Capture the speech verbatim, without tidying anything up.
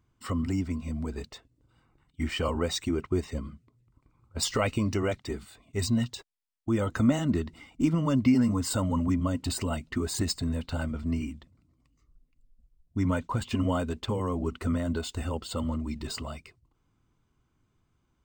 from leaving him with it. You shall rescue it with him. A striking directive, isn't it? We are commanded, even when dealing with someone we might dislike, to assist in their time of need. We might question why the Torah would command us to help someone we dislike.